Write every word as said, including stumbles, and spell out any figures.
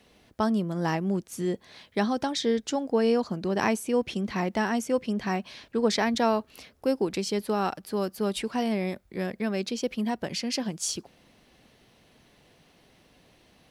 帮你们来募资。然后当时中国也有很多的 I C O 平台，但 I C O 平台如果是按照硅谷这些做做做区块链的人人认为这些平台本身是很奇怪。